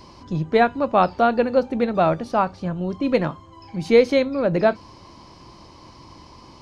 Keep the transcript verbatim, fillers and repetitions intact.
කිහිපයක්ම පවත්වාගෙන ගොස් තිබෙන බවට සාක්ෂි හමු වී තිබෙනවා. විශේෂයෙන්ම වැදගත්